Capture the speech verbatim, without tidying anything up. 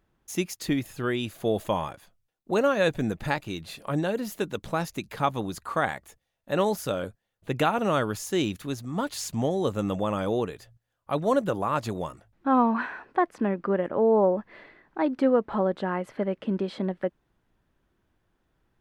six two three four five. When I opened the package, I noticed that the plastic cover was cracked, and also, the garden I received was much smaller than the one I ordered. I wanted the larger one. Oh, that's no good at all. I do apologise for the condition of the